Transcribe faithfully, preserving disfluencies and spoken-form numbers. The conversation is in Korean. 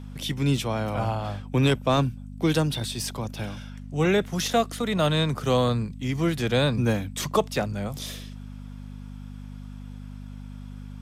기분이 좋아요. 아. 오늘 밤 꿀잠 잘 수 있을 것 같아요. 원래 보시락 소리 나는 그런 이불들은 네. 두껍지 않나요?